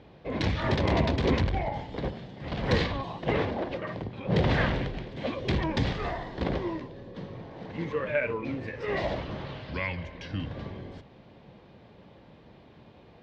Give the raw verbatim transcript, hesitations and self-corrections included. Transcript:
Use your head or lose it. Round two.